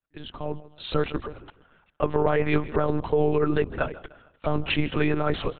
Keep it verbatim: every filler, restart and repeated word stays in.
is called surturbrand, a variety of brown coal or lignite, found chiefly in Iceland.